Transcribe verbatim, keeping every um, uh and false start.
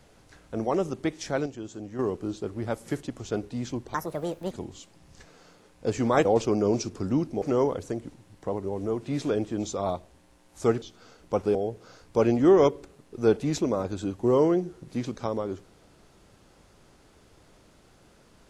And one of the big challenges in Europe is that we have fifty percent diesel passenger vehicles. As you might also know to pollute more. No, I think you probably all know, diesel engines are thirty percent, but they all. But in Europe, the diesel market is growing, diesel car market is